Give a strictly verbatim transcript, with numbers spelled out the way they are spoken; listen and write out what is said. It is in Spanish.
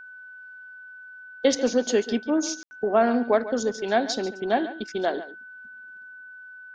Estos ocho equipos jugaron cuartos de final, semifinal y final.